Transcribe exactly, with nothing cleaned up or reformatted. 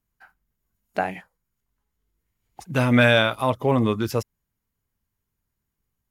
där. Det här med alkoholen då, du sa